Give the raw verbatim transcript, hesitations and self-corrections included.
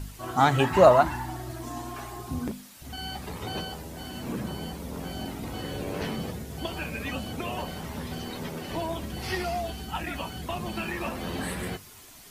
ආ හිතුවා